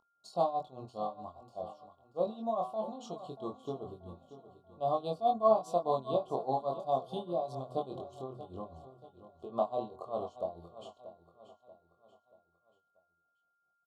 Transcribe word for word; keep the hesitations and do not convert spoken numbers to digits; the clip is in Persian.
ساعت اونجا معطل شد، ولی موفق نشد که دکتر رو ببینه. نهایتاً با عصبانیت و اوقات تلخی از مطب دکتر بیرون به محل کارش برگشت.